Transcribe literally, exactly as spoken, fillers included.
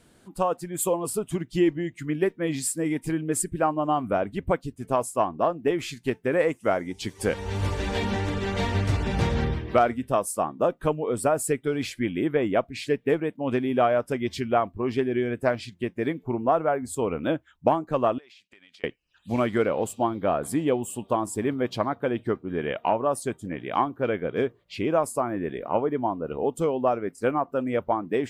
Tatili sonrası Türkiye Büyük Millet Meclisi'ne getirilmesi planlanan vergi paketi taslağından dev şirketlere ek vergi çıktı. Vergi taslağında kamu özel sektör işbirliği ve yap işlet devret modeliyle hayata geçirilen projeleri yöneten şirketlerin kurumlar vergisi oranı bankalarla eşitlenecek. Buna göre Osman Gazi, Yavuz Sultan Selim ve Çanakkale Köprüleri, Avrasya Tüneli, Ankara Garı, şehir hastaneleri, havalimanları, otoyollar ve tren hatlarını yapan dev